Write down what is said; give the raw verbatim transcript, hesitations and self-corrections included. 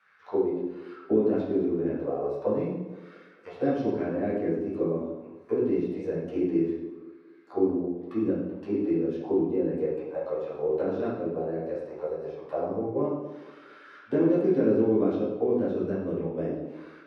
Covid oltás közül lehet választani, és nem sokára elkezdik a öt és tizenkét év korú, tizenkét éves korú gyerekeknek a oltását, mert már elkezdték az Egyesült Államokban, de hogy a kötelező oltás az nem nagyon megy.